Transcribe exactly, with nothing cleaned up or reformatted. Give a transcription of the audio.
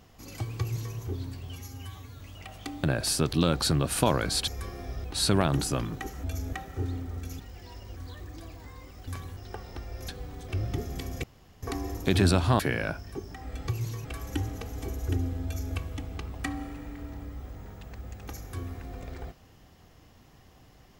An menace that lurks in the forest surrounds them. It is a hard fear.